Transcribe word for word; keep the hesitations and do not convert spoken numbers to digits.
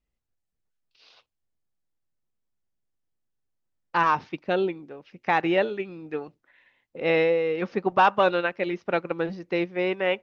Ah, fica lindo, ficaria lindo. É, eu fico babando naqueles programas de T V, né?